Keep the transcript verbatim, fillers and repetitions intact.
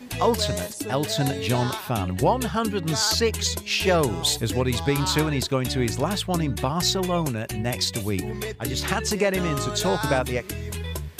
Ultimate Elton John fan. one hundred six shows is what he's been to, and he's going to his last one in Barcelona next week. I just had to get him in to talk about the